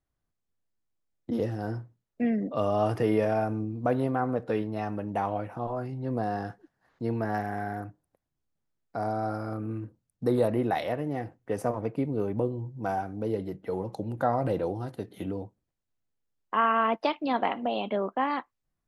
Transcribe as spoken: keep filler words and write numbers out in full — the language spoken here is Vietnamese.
Vậy hả? Ừ. Ờ thì ờ, bao nhiêu mâm là tùy nhà mình đòi thôi, nhưng mà nhưng mà ờ, đi là đi lẻ đó nha, rồi sao mà phải kiếm người bưng, mà bây giờ dịch vụ nó cũng có đầy đủ hết cho chị luôn. À, chắc nhờ bạn bè được á.